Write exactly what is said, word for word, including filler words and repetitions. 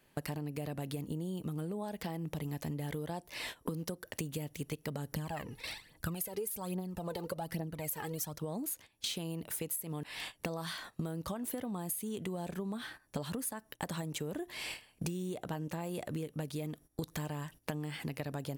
Kebakaran negara bagian ini mengeluarkan peringatan darurat untuk tiga titik kebakaran. Komisaris Layanan Pemadam Kebakaran Pedesaan New South Wales, Shane Fitzsimons, telah mengkonfirmasi dua rumah telah rusak atau hancur di pantai bagian utara tengah negara bagian